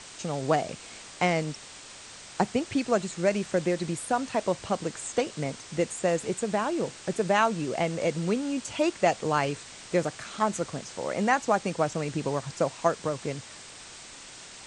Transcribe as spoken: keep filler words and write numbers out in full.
way. And I think people are just ready for there to be some type of public statement that says it's a value. It's a value. And, and when you take that life, there's a consequence for it. And that's why I think why so many people were so heartbroken